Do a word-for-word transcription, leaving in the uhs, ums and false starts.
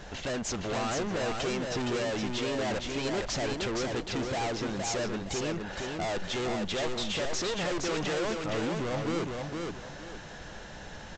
Offensive line uh, came to uh, Eugene out of Phoenix, had a terrific two thousand seventeen. Uh, Jalen Jelks checks in. How you doing, Jalen? How are you? I'm good.